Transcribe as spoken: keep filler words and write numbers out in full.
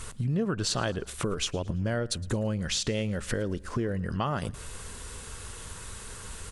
You never decide at first while the merits of going or staying are fairly clear in your mind.